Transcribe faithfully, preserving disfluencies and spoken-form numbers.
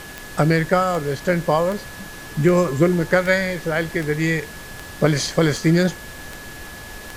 America और western powers जो जुल्म कर रहे हैं इसराइल के ज़रिए फ़लस्तीनियंस